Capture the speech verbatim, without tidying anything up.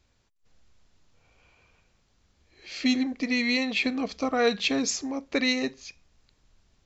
фильм деревенщина вторая часть смотреть